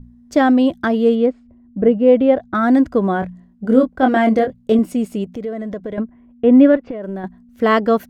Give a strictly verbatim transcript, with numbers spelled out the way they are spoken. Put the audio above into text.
Chami I A S brigadier Anand Kumar, group commander N C C Thiruvananthapuram എന്നിവർ ചേർന്ന് flag off